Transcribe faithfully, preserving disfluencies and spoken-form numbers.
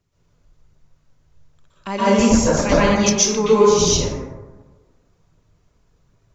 Алиса в стране чудовищ.